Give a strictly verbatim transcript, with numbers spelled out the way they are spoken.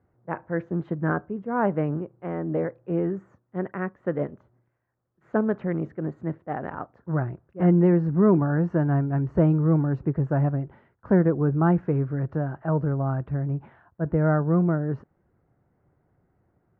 that person should not be driving and there is an accident, some attorney's going to sniff that out. Right. Yeah. And there's rumors, and I'm, I'm saying rumors because I haven't cleared it with my favorite uh, elder law attorney, but there are rumors